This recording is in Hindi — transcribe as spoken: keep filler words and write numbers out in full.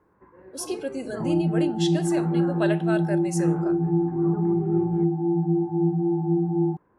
उसकी प्रतिद्वंदी ने बड़ी मुश्किल से अपने को पलटवार करने से रोका।